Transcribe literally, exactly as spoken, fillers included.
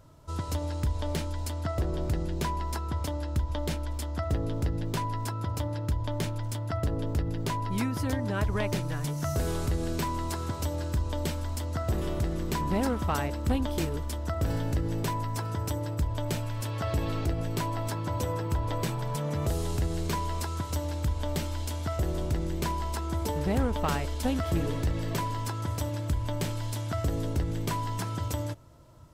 User not recognized. Verified. Thank you. Verified. Thank you.